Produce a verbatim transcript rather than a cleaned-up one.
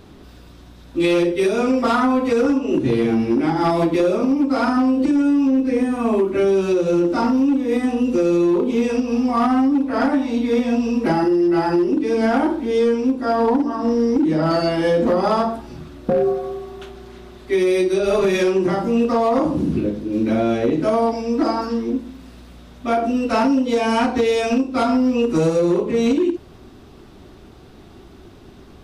Nghiệp chướng báo chướng phiền não chướng tam chướng tiêu trừ tánh duyên cửu duyên oán trái duyên đằng đằng chư ác duyên cầu mong giải thoát. Kỳ cử huyền thật tốt lịch đời tôn thanh bất tánh gia tiên tăng cửu trí